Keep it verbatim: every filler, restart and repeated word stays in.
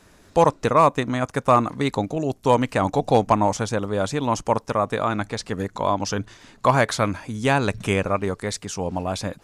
Sporttiraati, me jatketaan viikon kuluttua, mikä on kokoonpano, se selviää silloin. Sporttiraati aina keskiviikkoaamuisin kahdeksan jälkeen Radio Keski-Suomalaisen